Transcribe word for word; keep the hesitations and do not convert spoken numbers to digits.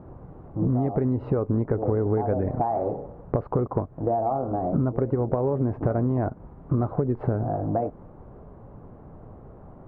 не принесет никакой выгоды, поскольку на противоположной стороне находится